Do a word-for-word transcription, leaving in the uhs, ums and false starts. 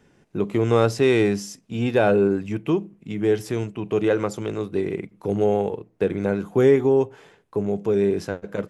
Lo que uno hace es ir al YouTube y verse un tutorial más o menos de cómo terminar el juego, cómo puede sacar